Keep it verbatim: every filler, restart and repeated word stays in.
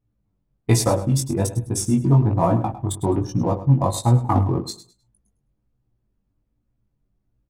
Es war dies die erste Versiegelung der neuen Apostolischen Ordnung außerhalb Hamburgs.